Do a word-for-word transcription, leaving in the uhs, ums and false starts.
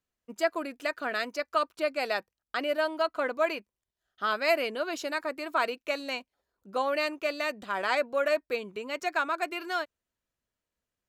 तांचे कूडींतल्या खणांचे कपचे केल्यात आनी रंग खडबडीत. हांवें रॅनोव्हेशनाखातीर फारीक केल्लें, गवंड्यान केल्ल्या धाडाय बडय पेंटिंगाच्या कामाखातीर न्हय!